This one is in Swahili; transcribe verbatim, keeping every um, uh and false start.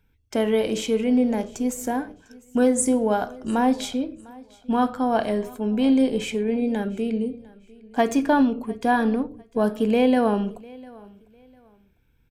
tarehe ishirini na tisa mwezi wa Machi mwaka wa elfu mbili ishirini na mbili katika mkutano wa kilele wa mkutano